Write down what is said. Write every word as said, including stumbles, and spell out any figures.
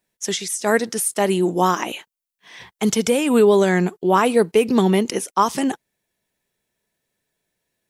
So she started to study why. And today we will learn why your big moment is often